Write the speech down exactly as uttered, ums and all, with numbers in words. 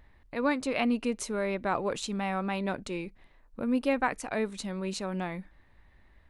It won't do any good to worry about what she may or may not do. When we go back to Overton we shall know.